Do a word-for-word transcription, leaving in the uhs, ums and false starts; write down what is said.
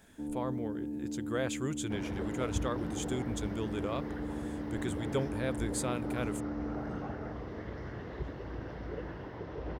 Far more, it's a grassroots initiative. We try to start with the students and build it up because we don't have the kind of